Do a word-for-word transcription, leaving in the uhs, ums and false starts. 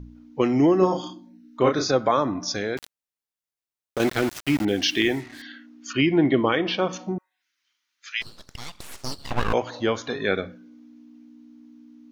und nur noch Gottes Erbarmen zählt, dann kann Frieden entstehen. Frieden in Gemeinschaften, Frieden aber auch hier auf der Erde.